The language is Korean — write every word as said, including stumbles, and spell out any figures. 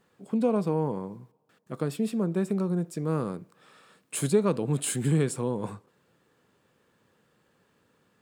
혼자라서 약간 심심한데 생각은 했지만 주제가 너무 중요해서